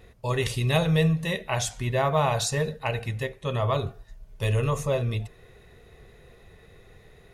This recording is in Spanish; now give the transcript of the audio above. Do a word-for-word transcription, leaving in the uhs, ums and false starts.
Originalmente aspiraba a ser arquitecto naval, pero no fue admitido.